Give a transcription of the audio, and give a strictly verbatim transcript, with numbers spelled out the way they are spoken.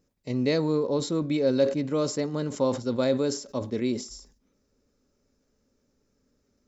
And there will also be a lucky draw segment for survivors of the race